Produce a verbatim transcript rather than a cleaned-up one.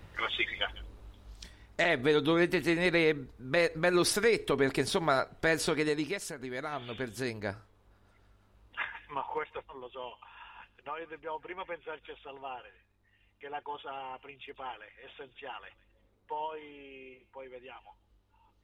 classifica. Eh, ve lo dovete tenere be- bello stretto, perché insomma penso che le richieste arriveranno per Zenga. Ma questo non lo so, noi dobbiamo prima pensarci a salvare, che è la cosa principale, essenziale, poi, poi vediamo.